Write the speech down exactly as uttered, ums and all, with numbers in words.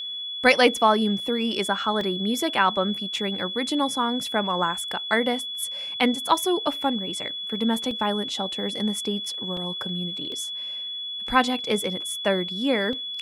Bright Lights Volume three is a holiday music album featuring original songs from Alaska artists, and it's also a fundraiser for domestic violence shelters in the state's rural communities. The project is in its third year,